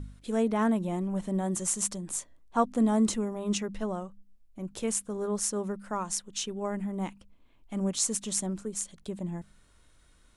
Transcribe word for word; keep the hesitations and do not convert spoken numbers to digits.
He lay down again with the nun's assistance, helped the nun to arrange her pillow, and kissed the little silver cross which she wore in her neck, and which Sister Simplice had given her.